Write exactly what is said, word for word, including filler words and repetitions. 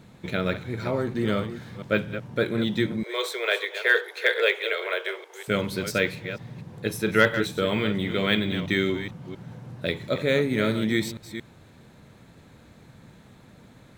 kind of like, how are, you know, but but when you do, mostly when I do, char- char- like, you know, when I do films, it's like, it's the director's film, and you go in and you do, like, okay, you know, and you do